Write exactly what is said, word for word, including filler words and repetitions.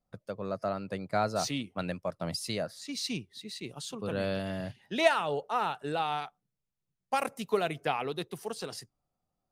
con l'Atalanta in casa, sì. manda in porta Messias. Sì, sì, sì, sì, assolutamente. Pure... Leao ha la particolarità, l'ho detto forse la settimana